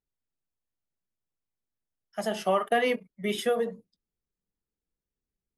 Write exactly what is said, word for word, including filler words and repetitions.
আচ্ছা, সরকারি বিশ্ববিদ্যালয়